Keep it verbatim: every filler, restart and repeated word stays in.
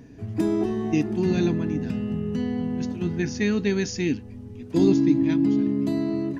de toda la humanidad. Nuestro deseo debe ser que todos tengamos alimento,